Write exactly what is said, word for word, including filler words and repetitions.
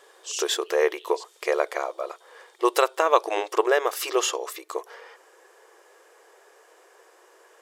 esoterico che è la Kabbalah. Lo trattava come un problema filosofico.